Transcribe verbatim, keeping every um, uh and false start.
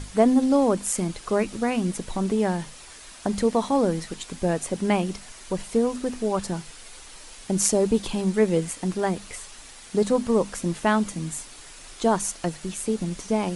Then the Lord sent great rains upon the earth, until the hollows which the birds had made were filled with water, and so became rivers and lakes, little brooks and fountains, just as we see them today.